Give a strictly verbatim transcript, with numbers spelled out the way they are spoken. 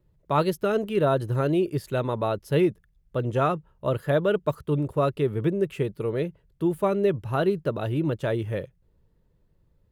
पाकिस्तान की राजधानी इस्लामाबाद सहित पंजाब और खैबर पख्तूनख्वा के विभिन्न क्षेत्रों में तूफ़ान ने भारी तबाही मचाई है।